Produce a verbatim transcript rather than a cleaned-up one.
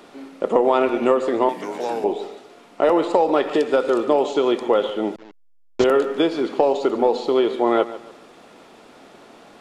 if I wanted a nursing home to close. I always told my kids that there was no silly question. There, this is close to the most silliest one I've